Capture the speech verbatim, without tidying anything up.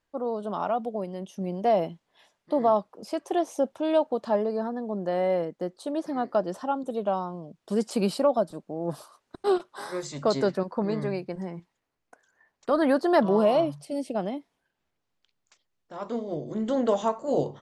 으로 좀 알아보고 있는 중인데 또 음. 막 스트레스 풀려고 달리기 하는 건데 내 취미 음. 생활까지 사람들이랑 부딪히기 싫어 가지고 그럴 수 그것도 있지. 좀 고민 음. 중이긴 해. 너는 요즘에 뭐 해? 아. 쉬는 시간에? 나도 운동도 하고